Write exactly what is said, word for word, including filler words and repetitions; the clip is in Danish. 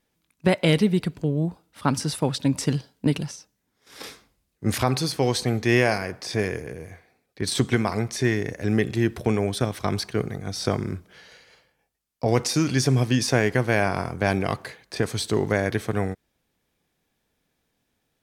Hvad er det, vi kan bruge fremtidsforskning til, Niklas? Men fremtidsforskning, det er et, det er et supplement til almindelige prognoser og fremskrivninger, som over tid ligesom har vist sig ikke at være, være nok til at forstå, hvad er det for nogle